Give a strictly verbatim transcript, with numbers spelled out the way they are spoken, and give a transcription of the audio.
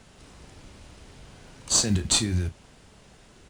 send it to the